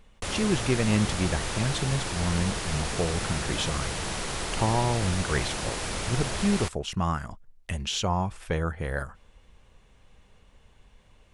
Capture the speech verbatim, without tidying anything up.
She was given in to be the handsomest woman in the whole countryside, tall and graceful, with a beautiful smile and soft fair hair.